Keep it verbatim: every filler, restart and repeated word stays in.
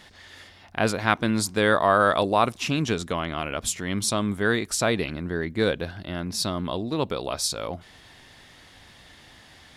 As it happens, there are a lot of changes going on at Upstream, some very exciting and very good, and some a little bit less so.